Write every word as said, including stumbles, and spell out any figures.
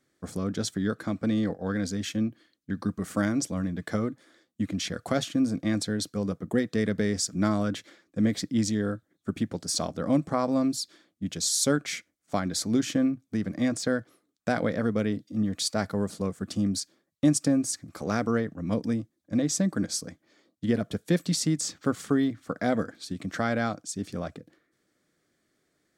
Overflow just for your company or organization, your group of friends learning to code. You can share questions and answers, build up a great database of knowledge that makes it easier for people to solve their own problems. You just search, find a solution, leave an answer. That way, everybody in your Stack Overflow for Teams instance can collaborate remotely and asynchronously. You get up to fifty seats for free forever, so you can try it out, see if you like it.